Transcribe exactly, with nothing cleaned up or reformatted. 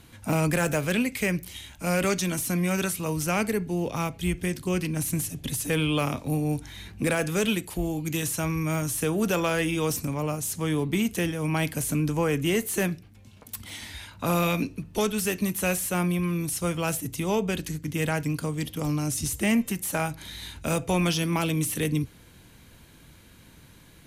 grada Vrlike. Rođena sam i odrasla u Zagrebu, a prije pet godina sam se preselila u grad Vrliku gdje sam se udala i osnovala svoju obitelj. Majka sam dvoje djece. Poduzetnica sam, imam svoj vlastiti obrt gdje radim kao virtualna asistentica, pomažem malim i srednjim